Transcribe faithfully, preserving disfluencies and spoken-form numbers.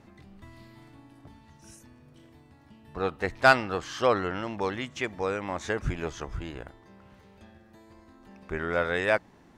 Protestando solo en un boliche podemos hacer filosofía. Pero la realidad